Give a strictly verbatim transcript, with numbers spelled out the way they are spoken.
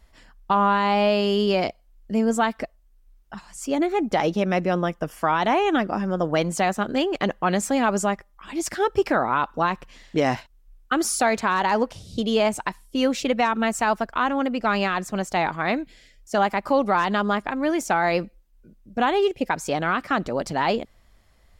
I there was like oh, Sienna had daycare maybe on like the Friday and I got home on the Wednesday or something. And honestly, I was like, I just can't pick her up. Like, yeah, I'm so tired. I look hideous. I feel shit about myself. Like, I don't want to be going out. I just want to stay at home. So like I called Ryan and I'm like, I'm really sorry, but I need you to pick up Sienna. I can't do it today.